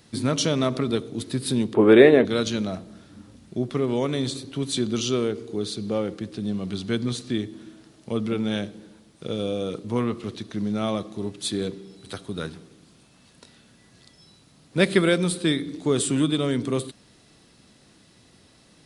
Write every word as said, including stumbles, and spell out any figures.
Značajan napredak u sticanju poverenja građana upravo one institucije države koje se bave pitanjima bezbednosti, odbrane, borbe protiv kriminala, korupcije i tako dalje. Neke vrednosti koje su ljudi na ovim prostorima